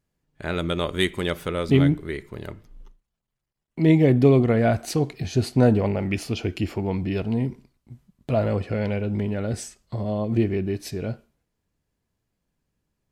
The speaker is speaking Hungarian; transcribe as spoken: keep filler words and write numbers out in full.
Ellenben a vékonyabb fele az Én... meg vékonyabb. Még egy dologra játszok, és ezt nagyon nem biztos, hogy ki fogom bírni, pláne, hogyha olyan eredménye lesz a vé vé dé cére.